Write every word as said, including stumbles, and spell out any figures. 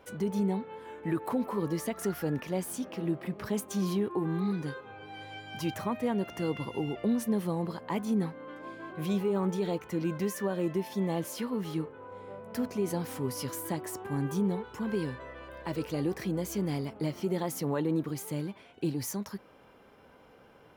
de Dinan, le concours de saxophone classique le plus prestigieux au monde. Du trente et un octobre au onze novembre à Dinan. Vivez en direct les deux soirées de finale sur Ovio. Toutes les infos sur sax point dinan point b e. Avec la Loterie Nationale, la Fédération Wallonie-Bruxelles et le Centre